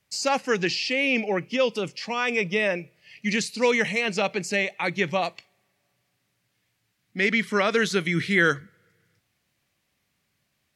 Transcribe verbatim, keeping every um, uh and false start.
suffer the shame or guilt of trying again, you just throw your hands up and say, I give up. Maybe for others of you here,